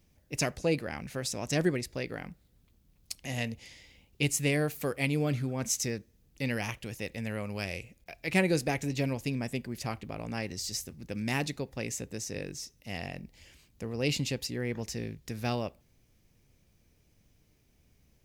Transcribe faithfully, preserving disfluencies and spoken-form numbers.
It's our playground, first of all. It's everybody's playground. And it's there for anyone who wants to interact with it in their own way. It kind of goes back to the general theme I think we've talked about all night, is just the, the magical place that this is and the relationships you're able to develop